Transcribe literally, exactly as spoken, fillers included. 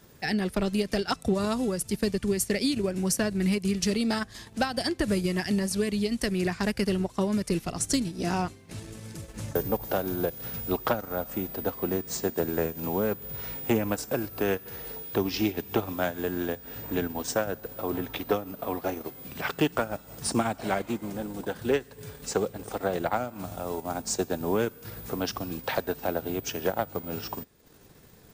أن الفرضية الأقوى هو استفادة إسرائيل والموساد من هذه الجريمة بعد أن تبين أن الزواري ينتمي إلى حركة المقاومة الفلسطينية. النقطة القارة في تدخلات السادة النواب هي مسألة توجيه التهمة للموساد أو للكيدان أو لغيره. الحقيقة سمعت العديد من المداخلات سواء في الرأي العام أو مع السادة النواب، فما شكون يتحدث على غياب شجاعة، فما شكون